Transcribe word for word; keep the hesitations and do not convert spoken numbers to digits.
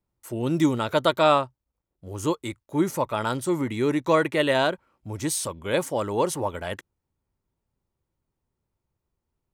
Phone दिवनाका ताका. म्हजो एक्कूय फकाणांचो व्हिडियो रिकॉर्ड केल्यार म्हजे सगळे फॉलोअर्स वगडायतलो.